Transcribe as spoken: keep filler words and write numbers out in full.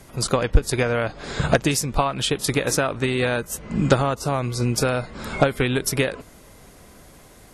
Scotty put together a, a decent partnership to get us out of the uh, the hard times, and uh, hopefully look to get